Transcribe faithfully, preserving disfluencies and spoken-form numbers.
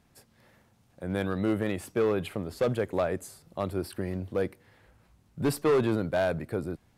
and then remove any spillage from the subject lights onto the screen. Like, this spillage isn't bad because it's